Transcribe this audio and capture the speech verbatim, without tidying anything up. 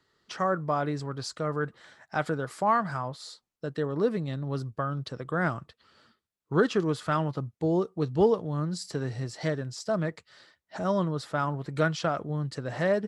charred bodies were discovered after their farmhouse that they were living in was burned to the ground. Richard was found with a bullet with bullet wounds to the, his head and stomach. Helen was found with a gunshot wound to the head